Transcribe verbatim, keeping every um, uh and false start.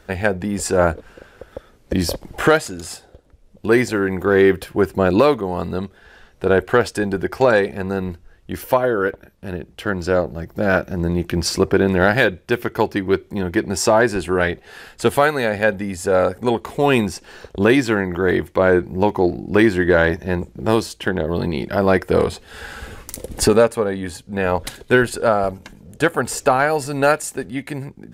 I had these uh, these presses laser engraved with my logo on them that I pressed into the clay, and then you fire it and it turns out like that, and then you can slip it in there. I had difficulty with you know getting the sizes right, so finally I had these uh, little coins laser engraved by a local laser guy, and those turned out really neat. I like those, so that's what I use now. There's uh, different styles of nuts that you can